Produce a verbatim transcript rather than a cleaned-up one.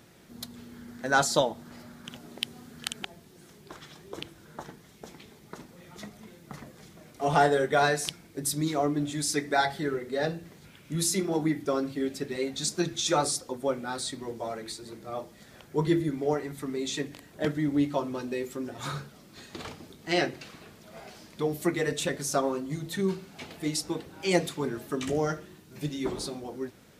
And that's all. Oh, hi there guys. It's me, Armin Jusik, back here again. You've seen what we've done here today, just the gist of what Mastery Robotics is about. We'll give you more information every week on Monday from now. And don't forget to check us out on YouTube, Facebook, and Twitter for more videos on what we're doing.